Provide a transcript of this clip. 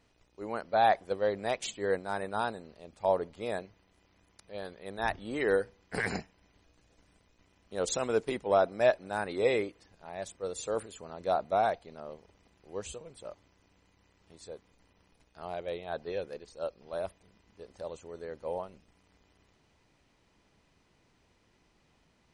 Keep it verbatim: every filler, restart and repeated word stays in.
we went back the very next year in ninety-nine and, and taught again. And in that year, you know, some of the people I'd met in ninety-eight, I asked Brother Surface when I got back, you know, where's so-and-so? He said, I don't have any idea. They just up and left and didn't tell us where they were going.